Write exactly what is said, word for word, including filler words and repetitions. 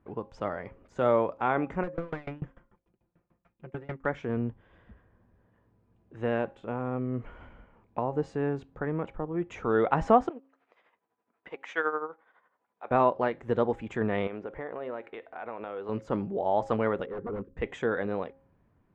Whoops, sorry. So I'm kind of going under the impression that um, all this is pretty much probably true. I saw some picture about like the double feature names. Apparently, like it, I don't know, it was on some wall somewhere with like everyone's picture and then like